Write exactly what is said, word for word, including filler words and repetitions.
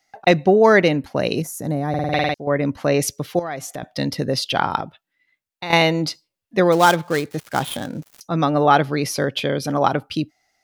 a board in place, an A I board in place before I stepped into this job. And there were a lot of great discussions among a lot of researchers and a lot of people